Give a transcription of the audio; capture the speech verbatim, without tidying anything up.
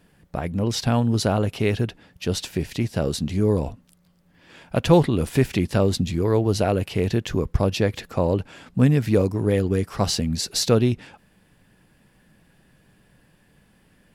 Bagnallstown was allocated just fifty thousand euro. A total of fifty thousand euro was allocated to a project called Muinneviog Railway Crossings Study